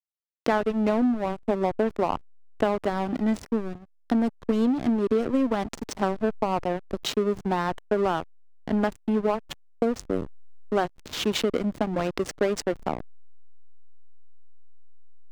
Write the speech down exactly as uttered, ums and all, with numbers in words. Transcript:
doubting no more her lover's loss, fell down in a swoon, and the queen immediately went to tell her father that she was mad for love, and must be watched closely, lest she should in some way disgrace herself.